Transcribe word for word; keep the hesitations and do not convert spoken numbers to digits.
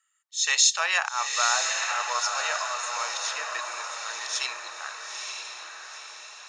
ششتای اول پروازهای آزمایشی بدون پرنشین بودند.